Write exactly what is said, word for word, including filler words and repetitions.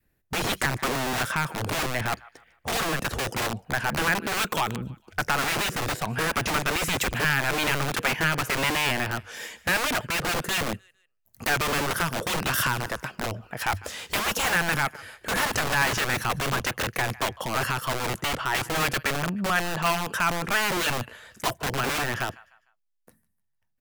วิธีการประเมินมูลค่าของหุ้นนะครับหุ้นมันจะถูกลงนะครับดังนั้นเมื่อก่อนอัตราดอกเบี้ยที่ ศูนย์จุดสองห้า ปัจจุบันตอนนี้ สี่จุดห้า นะมีแนวโน้มจะไป ห้าเปอร์เซ็นต์ แน่ๆนะครับดังนั้นเมื่อดอกเบี้ยเพิ่มขึ้นการประเมินมูลค่าของหุ้นราคามันจะต่ำลงนะครับยังไม่แค่นั้นนะครับทุกท่านจำได้ใช่ไหมครับว่ามันจะเกิดการตกของราคา commodity price ไม่ว่าจะเป็นน้ำมันทองคำแร่เงินตกลงมาด้วยนะครับ